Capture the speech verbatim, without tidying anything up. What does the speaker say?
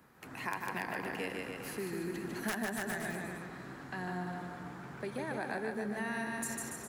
half an hour to get food last night. Um, but yeah, but other than that,